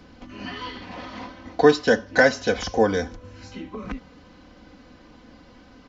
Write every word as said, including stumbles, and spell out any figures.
костя кастя в школе